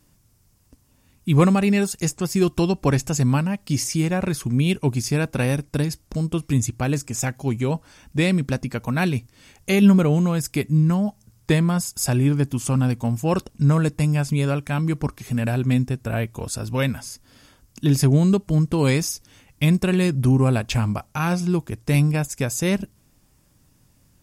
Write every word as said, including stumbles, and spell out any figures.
Y bueno, marineros, esto ha sido todo por esta semana. Quisiera resumir o quisiera traer tres puntos principales que saco yo de mi plática con Ale. El número uno es que no temas salir de tu zona de confort, no le tengas miedo al cambio porque generalmente trae cosas buenas. El segundo punto es, éntrale duro a la chamba, haz lo que tengas que hacer.